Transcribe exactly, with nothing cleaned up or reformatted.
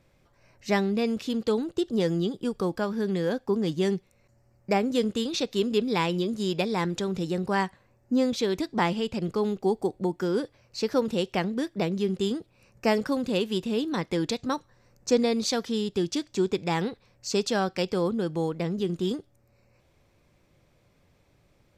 rằng nên khiêm tốn tiếp nhận những yêu cầu cao hơn nữa của người dân. Đảng Dân Tiến sẽ kiểm điểm lại những gì đã làm trong thời gian qua, nhưng sự thất bại hay thành công của cuộc bầu cử sẽ không thể cản bước Đảng Dân Tiến, càng không thể vì thế mà tự trách móc. Cho nên sau khi từ chức chủ tịch đảng, sẽ cho cải tổ nội bộ Đảng Dân Tiến.